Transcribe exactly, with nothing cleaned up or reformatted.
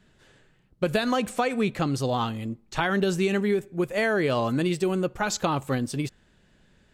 But then like fight week comes along and Tyron does the interview with, with Ariel, and then he's doing the press conference and he's